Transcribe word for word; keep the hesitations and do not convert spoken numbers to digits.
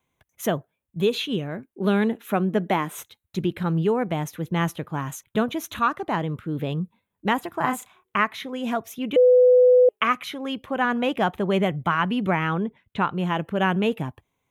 So this year, learn from the best to become your best with Masterclass. Don't just talk about improving. Masterclass actually helps you do actually put on makeup the way that Bobbi Brown taught me how to put on makeup.